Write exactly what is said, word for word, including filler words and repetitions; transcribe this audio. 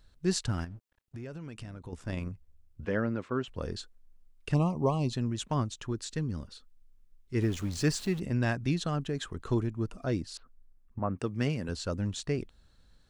This time, the other mechanical thing, there in the first place, cannot rise in response to its stimulus. It is resisted in that these objects were coated with ice, month of May in a southern state.